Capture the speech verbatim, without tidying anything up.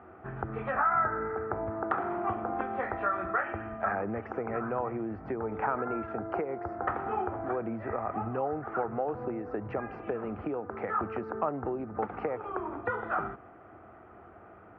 Kick it hard. Good kick, Charlie. Ready? Uh, next thing I know, he was doing combination kicks. What he's uh, known for mostly is a jump spinning heel kick, which is unbelievable kick.